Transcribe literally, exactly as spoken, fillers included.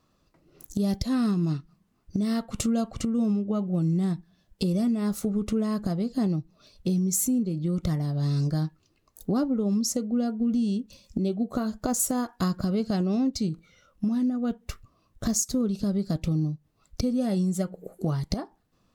Yataama n'akutulakutula omugwa gwonna era n'afubutula akabe kano emisinde gy'otalabanga. Wabula omusegula guli ne gukakasa akabe kano nti, mwana wattu kasita oli kabe katono teri ayinza kukukwata.